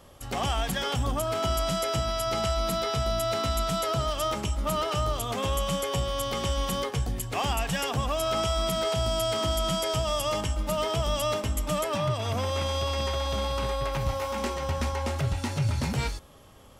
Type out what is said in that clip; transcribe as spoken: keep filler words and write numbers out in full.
आजा हो, हो, हो, आजा हो, हो, हो, हो।